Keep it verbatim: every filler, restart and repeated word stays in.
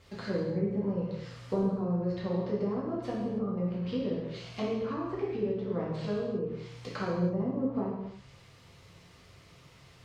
Recently, one caller was told to download something on their computer, and it caused the computer to run slowly. The caller then requested